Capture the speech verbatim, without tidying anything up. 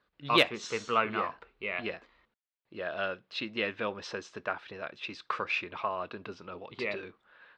After yes. it's been blown yeah. up. Yeah. Yeah. Yeah. Uh, she, yeah. Velma says to Daphne that she's crushing hard and doesn't know what to yeah. do.